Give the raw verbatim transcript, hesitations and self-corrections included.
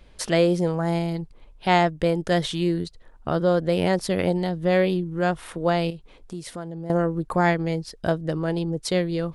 slaves in land have been thus used. Although they answer in a very rough way these fundamental requirements of the money material